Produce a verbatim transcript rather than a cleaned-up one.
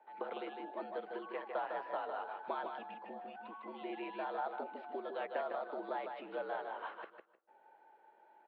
भर ले तू अंदर दिल कहता है साला, माल की भी खूबी तू सुन ले रे लाला, तो इसको लगा डाला तो लाइफ चिंगलाला।